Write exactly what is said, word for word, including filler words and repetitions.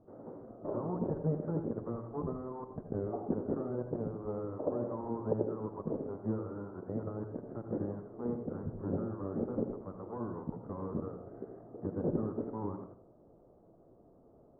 Don't get me thinking about what I ought to do to try to uh, bring all these elements together in the United Country and maintain, preserve our system in the world, because uh, if it starts flowing